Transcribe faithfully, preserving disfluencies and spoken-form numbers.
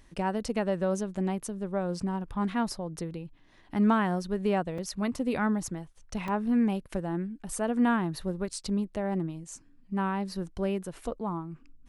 gathered together those of the Knights of the Rose not upon household duty, and Myles, with the others, went to the armor-smith to have him make for them a set of knives with which to meet their enemies, knives with blades a foot long,